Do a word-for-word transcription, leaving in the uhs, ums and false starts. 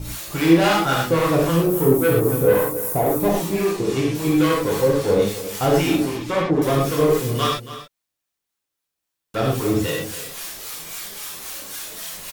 ক্রীড়া আন্তঃগাঁথনি স্বৰূপে ঘোষিত স্বাস্থ্যশীল অধিক মূল্য প্ৰকল্পই আজি উত্তৰ পূৰ্বাঞ্চলৰ উন্নত প্ৰদান কৰিছে।